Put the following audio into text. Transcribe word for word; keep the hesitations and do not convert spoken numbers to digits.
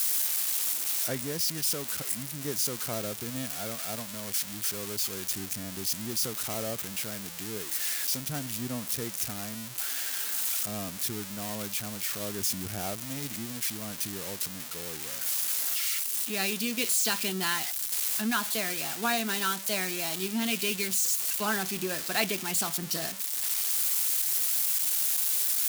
I guess you're so you can get so caught up in it. I don't I don't know if you feel this way too, Candace. You get so caught up in trying to do it. Sometimes you don't take time um, to acknowledge how much progress you have made, even if you aren't to your ultimate goal yet. Yeah, you do get stuck in that. I'm not there yet. Why am I not there yet? And you kind of dig your. Well, I don't know if you do it, but I dig myself into